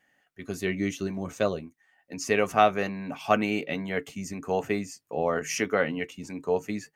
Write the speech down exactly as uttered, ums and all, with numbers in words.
because they're usually more filling. Instead of having honey in your teas and coffees or sugar in your teas and coffees,